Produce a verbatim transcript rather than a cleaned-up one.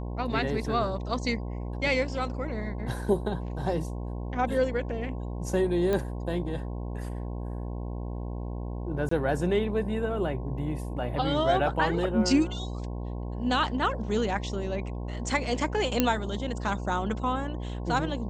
Oh, mine's May twelfth. Also, yeah, yours is around the corner. Nice. Happy early birthday. Same to you. Thank you. Does it resonate with you though? Like, do you like have um, you read up on it? Or? Do you know, not not really actually. Like, te technically in my religion, it's kind of frowned upon. So mm-hmm. I haven't like